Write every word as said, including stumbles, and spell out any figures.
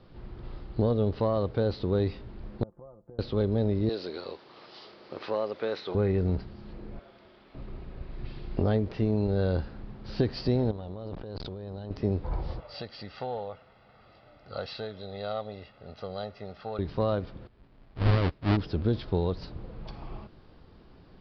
Mother and father passed away. My father passed away many years ago. My father passed away in nineteen sixteen, and my mother passed away in nineteen sixty-four. I served in the Army until nineteen forty-five. I moved to Bridgeport.